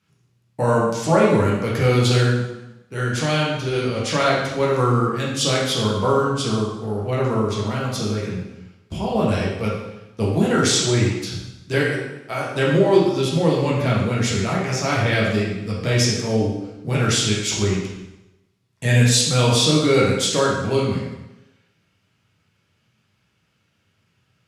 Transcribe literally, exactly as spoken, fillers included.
are fragrant because they're they're trying to attract whatever insects or birds or, or whatever is around so they can pollinate. But the winter sweet, they're, I, they're more, there's more than one kind of winter sweet. I guess I have the, the basic old winter sweet, and it smells so good, it starts blooming.